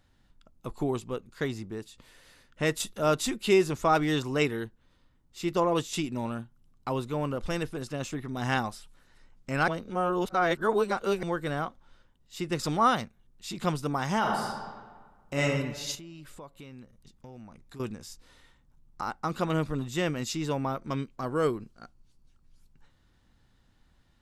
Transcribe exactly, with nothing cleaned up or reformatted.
of course, but crazy bitch. Had uh, two kids, and five years later, she thought I was cheating on her. I was going to Planet Fitness down the street from my house. And I went, my little sky girl, we got working out. She thinks I'm lying. She comes to my house. And she fucking, oh my goodness. I, I'm coming home from the gym, and she's on my, my, my road.